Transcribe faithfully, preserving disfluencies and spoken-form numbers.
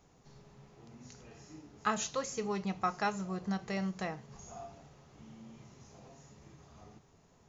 а что сегодня показывают на тнт